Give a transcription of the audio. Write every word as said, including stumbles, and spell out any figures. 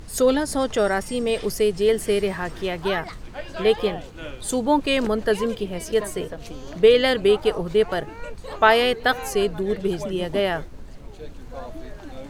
सोलह सौ चौरासी में उसे जेल से रिहा किया गया, लेकिन सूबों के मुंतजिम की हैसियत से बेलर बे के ओहदे पर पाया तख्त से दूर भेज दिया गया।